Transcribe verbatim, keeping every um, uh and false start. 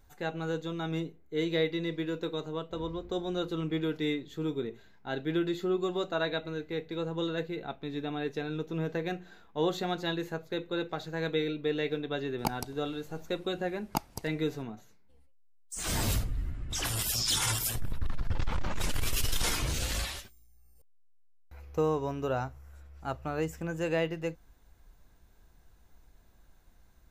আজকে আপনাদের জন্য আমি এই গাড়িটি নিয়ে ভিডিওতে কথাবার্তা বলবো। তো বন্ধুরা চলুন ভিডিওটি শুরু করি। আর ভিডিওটি শুরু করব তার আগে আপনাদেরকে একটি কথা বলে রাখি, আপনি যদি আমার এই চ্যানেল নতুন হয়ে থাকেন অবশ্যই আমার চ্যানেলটি সাবস্ক্রাইব করে পাশে থাকা বেল বেল আইকনটি বাজিয়ে দেবেন। আর যদি অলরেডি সাবস্ক্রাইব করে থাকেন থ্যাংক ইউ সো মাচ। তো বন্ধুরা আপনারা স্ক্রিনে যে গাড়িটি দেখ